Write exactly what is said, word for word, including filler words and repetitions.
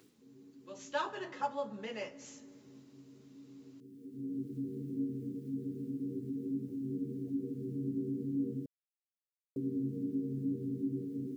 We'll stop in a couple of minutes.